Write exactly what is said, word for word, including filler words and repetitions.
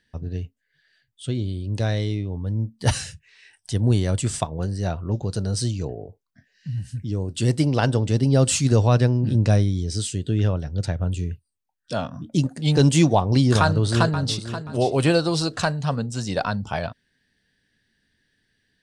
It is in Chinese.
对不对？所以应该我们节目也要去访问一下，如果真的是有有决定蓝总决定要去的话，这样应该也是随队要两个裁判去。啊，应根据往例嘛，都是看看我我觉得都是看他们自己的安排啦。